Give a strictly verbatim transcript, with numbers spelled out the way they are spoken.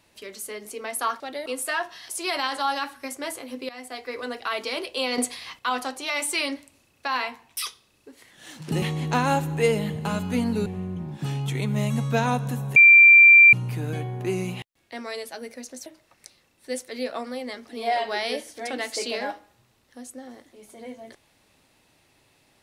if you're interested in seeing my sock sweater and stuff. So yeah, that was all I got for Christmas, and hope you guys had a great one like I did, and I will talk to you guys soon. Bye. I've been, I've been dreaming about the things it could be. I'm wearing this ugly Christmas shirt for this video only, and then putting yeah, it away until next year. No, it's not. You said it like